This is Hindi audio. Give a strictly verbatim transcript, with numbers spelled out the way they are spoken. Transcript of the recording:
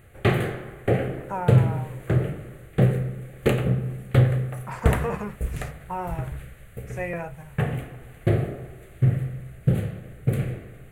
Ah. हाँ, सही बात है।